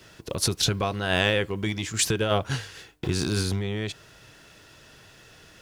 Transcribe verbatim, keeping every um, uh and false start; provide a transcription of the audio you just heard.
A co třeba ne, jakoby když už teda zmiňuješ